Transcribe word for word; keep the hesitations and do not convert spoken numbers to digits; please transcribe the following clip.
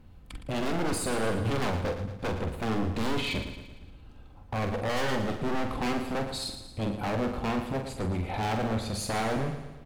And I'm going to say right now that, that the foundation of all of the inner conflicts and outer conflicts that we have in our society